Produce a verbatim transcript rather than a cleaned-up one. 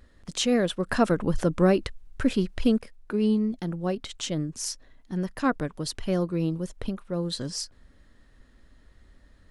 The chairs were covered with the bright, pretty pink, green, and white chintz, and the carpet was pale green with pink roses.